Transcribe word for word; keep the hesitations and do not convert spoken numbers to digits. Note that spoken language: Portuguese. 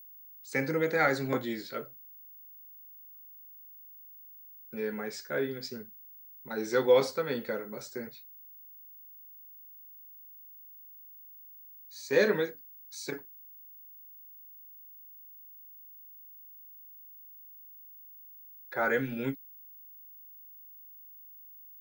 cento e noventa reais um rodízio, sabe. É mais carinho, assim. Mas eu gosto também, cara, bastante. Sério? Mas você cara, é muito